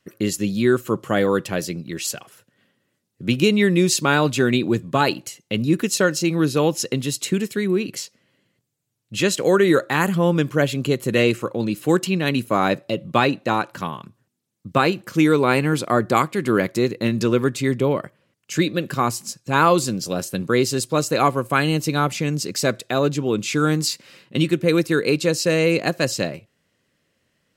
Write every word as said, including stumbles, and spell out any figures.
is the year for prioritizing yourself. Begin your new smile journey with Byte, and you could start seeing results in just two to three weeks. Just order your at-home impression kit today for only fourteen ninety-five at byte dot com. Byte clear liners are doctor-directed and delivered to your door. Treatment costs thousands less than braces, plus they offer financing options, accept eligible insurance, and you could pay with your H S A, F S A.